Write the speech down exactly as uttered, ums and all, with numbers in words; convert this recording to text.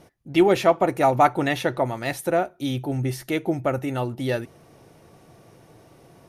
Diu això perquè el va conèixer com a mestre i hi convisqué compartint el dia a dia.